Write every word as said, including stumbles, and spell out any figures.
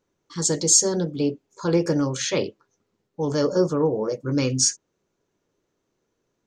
has a discernibly polygonal shape, although overall it remains